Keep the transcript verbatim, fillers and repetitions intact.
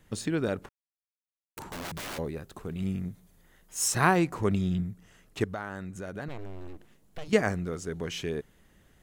رو در رعایت کنیم، سعی کنیم که بند زدن یه اندازه باشه